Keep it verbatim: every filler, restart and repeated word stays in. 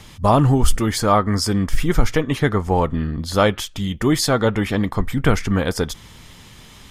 Bahnhofsdurchsagen sind viel verständlicher geworden, seit die Durchsager durch eine Computerstimme ersetzt